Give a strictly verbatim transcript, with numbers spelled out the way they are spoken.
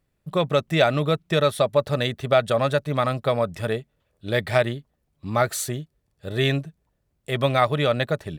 ଙ୍କ ପ୍ରତି ଆନୁଗତ୍ୟର ଶପଥ ନେଇଥିବା ଜନଜାତିମାନଙ୍କ ମଧ୍ୟରେ ଲେଘାରି, ମାଗ୍‌ସି, ରିନ୍ଦ୍ ଏବଂ ଆହୁରି ଅନେକ ଥିଲେ ।